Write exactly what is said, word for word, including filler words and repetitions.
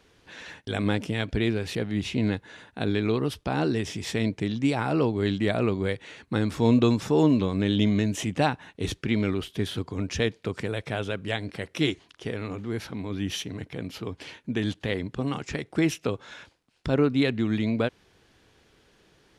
La macchina presa si avvicina alle loro spalle, si sente il dialogo, e il dialogo è: ma in fondo in fondo, nell'immensità, esprime lo stesso concetto che la Casa Bianca che, che erano due famosissime canzoni del tempo, no? Cioè questo, parodia di un linguaggio